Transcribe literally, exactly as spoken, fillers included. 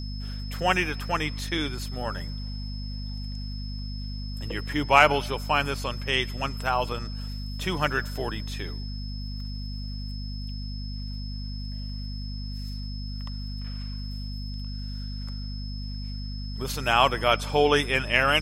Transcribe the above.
twenty to twenty-two this morning. In your pew Bibles, you'll find this on page one thousand two hundred forty-two. Listen now to God's holy, inerrant,